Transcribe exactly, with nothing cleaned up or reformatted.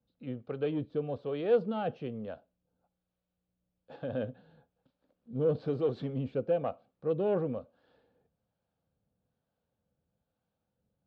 і придають цьому своє значення, ну, це зовсім інша тема. Продовжимо.